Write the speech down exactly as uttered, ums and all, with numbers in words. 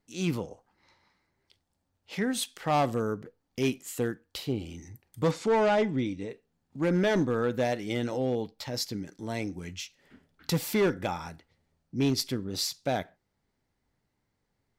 evil. Here's Proverb eight thirteen. Before I read it, remember that in Old Testament language, to fear God means to respect